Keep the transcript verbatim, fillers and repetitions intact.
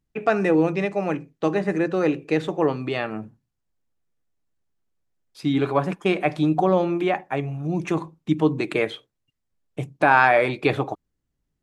El pan de bono tiene como el toque secreto del queso colombiano. Sí, lo que pasa es que aquí en Colombia hay muchos tipos de queso. Está el queso